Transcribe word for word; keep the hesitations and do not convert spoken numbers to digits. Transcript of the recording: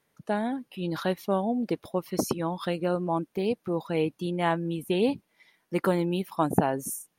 Certains qu'une réforme des professions réglementées pourrait dynamiser l'économie française.